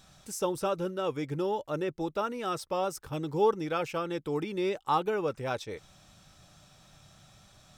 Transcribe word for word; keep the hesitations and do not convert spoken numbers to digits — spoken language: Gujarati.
સંસાધનના વિઘ્નો અને પોતાની આસપાસ ઘનઘોર નિરાશાને તોડીને આગળ વધ્યા છે.